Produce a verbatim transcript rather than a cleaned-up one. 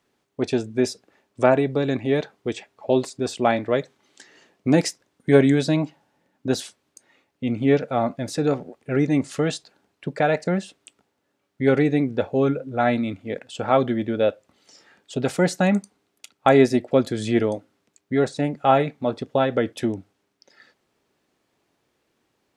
which is this variable in here which holds this line, right? Next, we are using this in here. Uh, instead of reading first two characters, we are reading the whole line in here. So how do we do that? So the first time I is equal to zero, we are saying I multiply by two.